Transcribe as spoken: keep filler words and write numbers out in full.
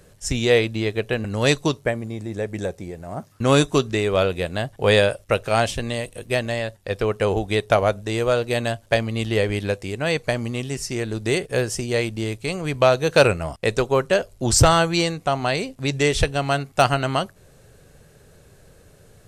C I D එකට නොයෙකුත් පැමිණිලි ලැබිලා තියෙනවා. නොයෙකුත් දේවල් ගැන ඔය ප්‍රකාශනය ගැන එතකොට ඔහුගේ තවත් දේවල් ගැන පැමිණිලි ඇවිල්ලා තියෙනවා. ඒ පැමිණිලි සියලු දේ C I D එකෙන් විභාග කරනවා. එතකොට උසාවියෙන් තමයි විදේශ ගමන් තහනමක්